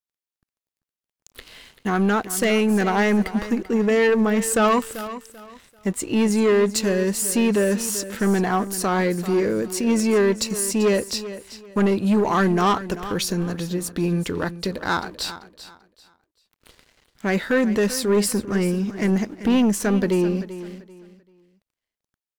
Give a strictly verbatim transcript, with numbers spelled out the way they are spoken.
Now, I'm not saying that I am completely there myself. It's easier to see this from an outside view. It's easier to see it when it, you are not the person that it is being directed at. I heard this recently, and being somebody